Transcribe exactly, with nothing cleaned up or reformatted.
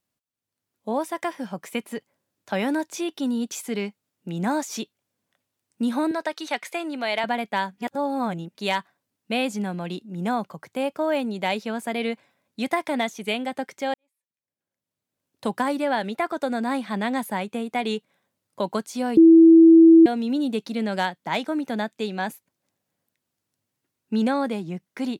大阪府北摂豊野地域に位置する箕面市。日本の滝百選にも選ばれた東王日記や明治の森箕面国定公園に代表される豊かな自然が特徴です。都会では見たことのない花が咲いていたり、心地よいを耳にできるのが醍醐味となっています。箕面でゆっくり